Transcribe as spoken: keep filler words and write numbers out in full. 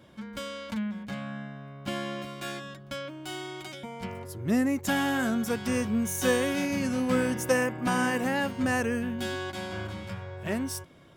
So many times I didn't say the words that might have mattered, and